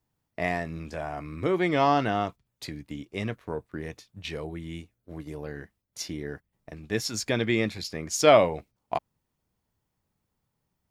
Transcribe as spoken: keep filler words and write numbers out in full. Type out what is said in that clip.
And um, moving on up to the inappropriate Joey Wheeler tier. And this is going to be interesting. So,